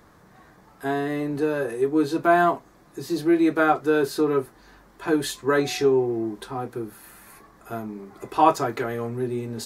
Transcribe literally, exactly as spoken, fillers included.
and uh, it was about, this is really about the sort of post-racial type of um, apartheid going on really in the